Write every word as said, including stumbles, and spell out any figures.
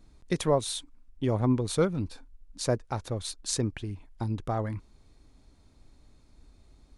"It was your humble servant," said Athos simply and bowing.